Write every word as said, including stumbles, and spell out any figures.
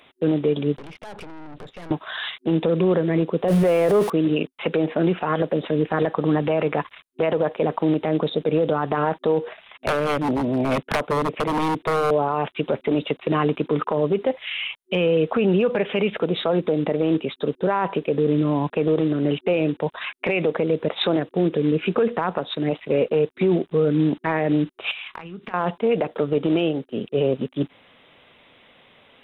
degli, degli stati, non possiamo introdurre un'aliquota zero, quindi se pensano di farlo, pensano di farla con una deroga, deroga che la comunità in questo periodo ha dato eh, proprio in riferimento a situazioni eccezionali tipo il Covid, e quindi io preferisco di solito interventi strutturati che durino, che durino nel tempo. Credo che le persone appunto in difficoltà possono essere eh, più um, um, aiutate da provvedimenti eh, di tipo